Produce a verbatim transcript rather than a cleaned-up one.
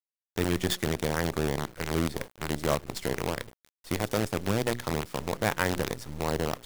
then you're just going to get angry and, and lose it, and lose the argument straight away. So you have to understand where they're coming from, what their anger is, and why they're upset.